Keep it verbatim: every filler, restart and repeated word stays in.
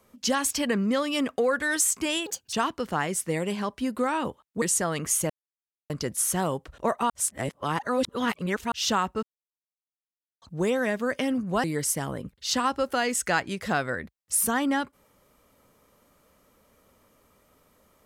Just hit a million orders state? Shopify's there to help you grow. We're selling scented soap or your Shopify. Wherever and what you're selling, Shopify's got you covered. Sign up.